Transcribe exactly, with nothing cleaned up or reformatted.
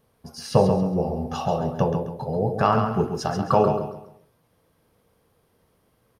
宋皇臺道嗰間缽仔糕